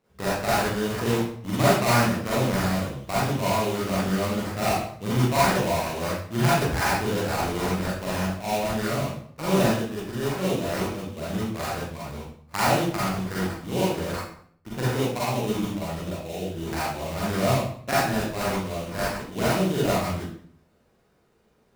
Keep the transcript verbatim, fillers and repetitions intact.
That matters is too, you might find that going around with a bunch of followers on your own and stuff. When you find a follower, you have to package it out of your internet plan all on your own. So then, it's a traditional way of blending private funding highly concentrates your risk because you'll probably be funding the whole you have one on your own. That net funding loan has well into the hundreds